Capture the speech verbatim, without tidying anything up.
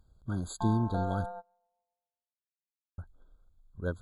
my esteemed and life Rev.